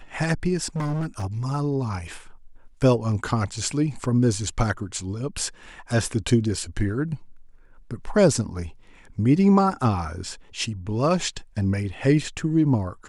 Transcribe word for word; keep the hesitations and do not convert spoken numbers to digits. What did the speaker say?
happiest moment of my life," fell unconsciously from Missus Packard's lips as the two disappeared. But presently, meeting my eyes, she blushed and made haste to remark,